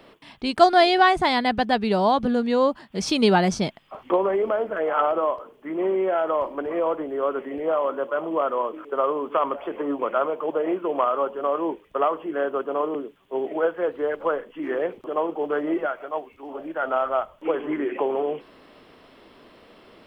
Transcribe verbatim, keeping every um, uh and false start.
ဒီကုန်သွယ်ရေးပိုင်းဆိုင်ရာနဲ့ပတ်သက်ပြီးတော့ဘယ်လိုမျိုးရှိနေပါလဲရှင်ကုန်သွယ်ရေးပိုင်းဆိုင်ရာကတော့ဒီနေ့ကတော့မနေ့ရောဒီနေ့ရောဒီနေ့ရောလက်ပတ်မှုကတော့ကျွန်တော်တို့စမဖြစ်သေးဘူးပေါ့ဒါပေမဲ့ကုန်သွယ်ရေးဆိုမှာတော့ကျွန်တော်တို့ဘယ်လောက်ရှိလဲဆိုတော့ကျွန်တော်တို့ဟို O S S ကျဲအဖွဲ့ရှိတယ်ကျွန်တော်တို့ကုန်သွယ်ရေးရာကျွန်တော်တို့ဝန်ကြီးဌာနကဖွဲ့စည်းတွေအကုန်လုံး